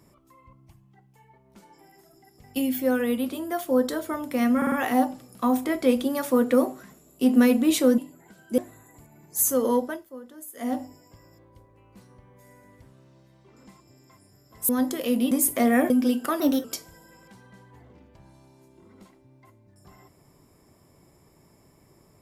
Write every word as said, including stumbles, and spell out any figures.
If you're editing the photo from camera app, after taking a photo, it might be shown. So open Photos app. Want to edit this error, then click on Edit.